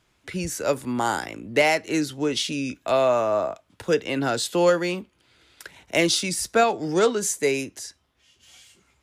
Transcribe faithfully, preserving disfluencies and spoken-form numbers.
peace of mind. That is what she uh put in her story. And she spelt real estate